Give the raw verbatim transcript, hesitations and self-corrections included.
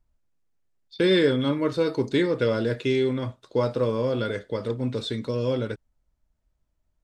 Sí, un almuerzo ejecutivo te vale aquí unos cuatro dólares, cuatro punto cinco dólares.